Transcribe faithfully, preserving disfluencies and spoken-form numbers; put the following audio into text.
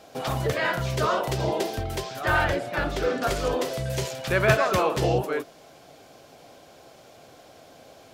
Auf dem Werkstoffhof, da ist ganz schön was los. Der Werkstoffhof.